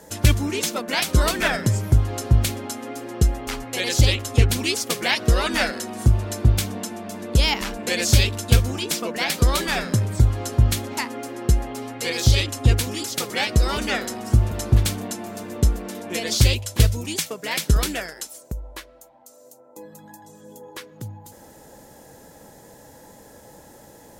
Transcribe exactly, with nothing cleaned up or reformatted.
Your booty's for black girl nerds. Better shake your booties for black girl nerds. Yeah, better shake your booties for black girl nerds. Ha. Better shake your booties for black girl nerds. Better shake your booties for black girl nerds.